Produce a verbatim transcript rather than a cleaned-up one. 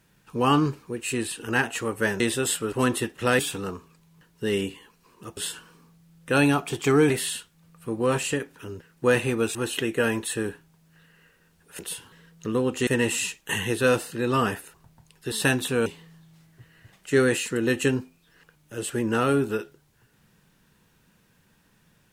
One, which is an actual event. Jesus was appointed place and the going up to Jerusalem for worship, and where he was obviously going to the Lord Jesus finish his earthly life. The centre of Jewish religion, as we know that